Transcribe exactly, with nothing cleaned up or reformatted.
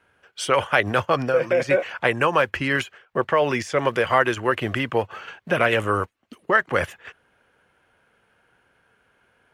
So I know I'm not lazy. I know my peers were probably some of the hardest working people that I ever worked with.